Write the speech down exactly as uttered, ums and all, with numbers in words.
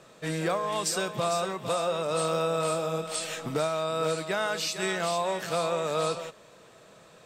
یا سپر بر برگشتی آخر